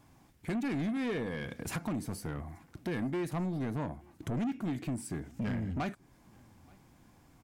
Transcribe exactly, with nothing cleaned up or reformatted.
굉장히 의외의 사건이 있었어요. 그때 엔비에이 사무국에서 도미니크 윌킨스, 네. 마이크